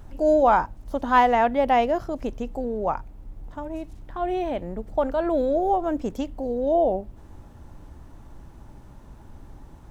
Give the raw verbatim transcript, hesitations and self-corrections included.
กูอะสุดท้ายแล้วใดๆก็คือผิดที่กูอะเท่าที่เท่าที่เห็นทุกคนก็รู้ว่ามันผิดที่กู